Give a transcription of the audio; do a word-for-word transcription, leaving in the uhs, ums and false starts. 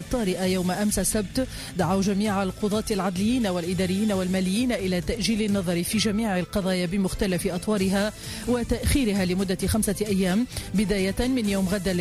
طارئة يوم أمس السبت دعوا جميع القضاة العدليين والإداريين والماليين إلى تأجيل النظر في جميع القضايا بمختلف أطوارها وتأخيرها لمدة خمسة أيام بداية من يوم غد